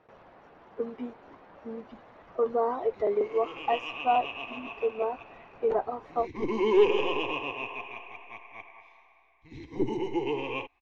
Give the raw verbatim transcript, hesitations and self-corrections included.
Omar est allé voir Asma bint Omar et l'a informé.